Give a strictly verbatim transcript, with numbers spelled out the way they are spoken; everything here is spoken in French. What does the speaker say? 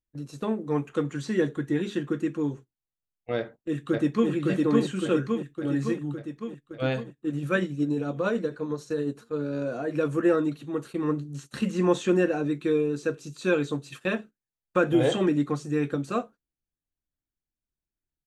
Des Titans, quand comme tu le sais, il y a le côté riche et le côté pauvre. Ouais. Et le côté pauvre, il vit dans les sous-sols, dans les égouts. Ouais. Et Levi, il est né là-bas, il a commencé à être, heu, il a volé un équipement trimen tridimensionnel avec, heu, sa petite sœur et son petit frère. Pas de Ouais. sang, mais il est considéré comme ça.